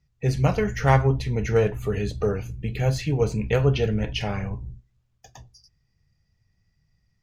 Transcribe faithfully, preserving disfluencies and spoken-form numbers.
His mother traveled to Madrid for his birth because he was an illegitimate child.